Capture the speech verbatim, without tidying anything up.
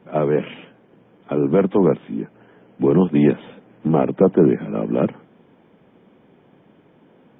A ver, Alberto García, buenos días. Marta te dejará hablar.